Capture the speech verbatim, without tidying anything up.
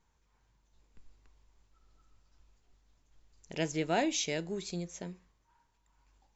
развивающая гусеница